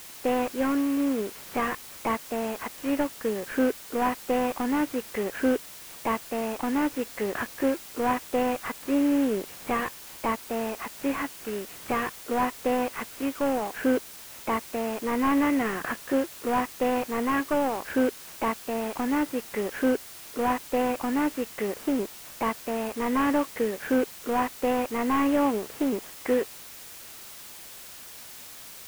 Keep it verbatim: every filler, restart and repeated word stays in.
手よんにじゃ打手はちろく歩上手同じく歩打手同じく角上手はちに飛車打手はちはち飛車上手はちご歩打手なななな角上手ななご歩打手同じく歩上手同じく金打手ななろく歩上手ななよん金引く